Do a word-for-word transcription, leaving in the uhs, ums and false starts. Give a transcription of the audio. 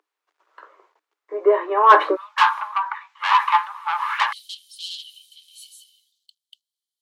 Guderian a fini par convaincre Hitler qu'un nouveau flash était nécessaire.